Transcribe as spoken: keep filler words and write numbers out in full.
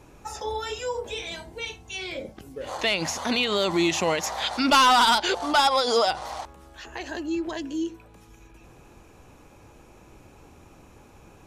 Boy, you getting wicked. Thanks. I need a little reassurance. Bala, bala. Hi, Huggy Wuggy.